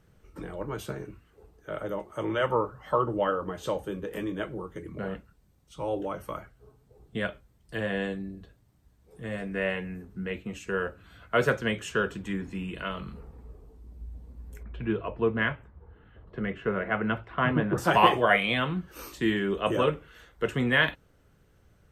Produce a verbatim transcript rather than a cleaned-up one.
Now, what am I saying? I don't, I don't ever hardwire myself into any network anymore. Right. It's all Wi-Fi. Yep. And, and then making sure, I always have to make sure to do the, um, to do the upload math, to make sure that I have enough time in the right. spot where I am to upload. Yep. Between that